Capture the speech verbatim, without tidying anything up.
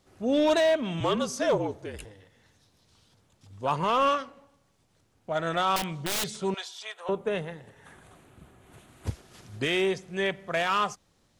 पूरे मन से होते हैं, वहां परिणाम भी सुनिश्चित होते हैं। देश ने प्रयास